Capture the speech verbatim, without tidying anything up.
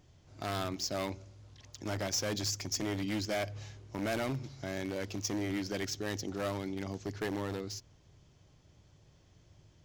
Um, so, like I said, just continue to use that momentum and uh, continue to use that experience and grow and, you know, hopefully create more of those.